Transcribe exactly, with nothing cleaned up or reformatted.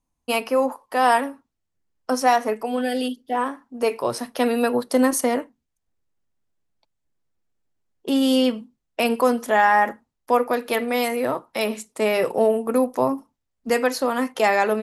Tenía que buscar, o sea, hacer como una lista de cosas que a mí me gusten hacer y encontrar por cualquier medio este, un grupo de personas que haga lo mismo.